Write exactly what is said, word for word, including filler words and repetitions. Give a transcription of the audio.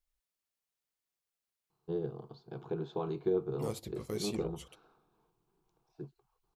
Et heu, après le soir les cups, heu, non, Ouais, c'était c'était pas c'était mon facile, cas, hein, hein. surtout. C'est